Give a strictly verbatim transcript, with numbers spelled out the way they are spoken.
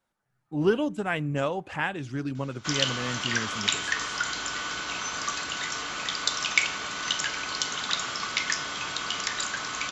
little did I know, Pat is really one of the preeminent engineers in the business.